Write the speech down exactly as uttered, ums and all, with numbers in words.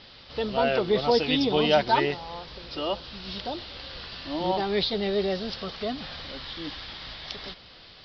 Ten pan to vyfotí, on jsi tam? Co? Jsi tam? No. Vy tam ještě nevylezl s fotkem?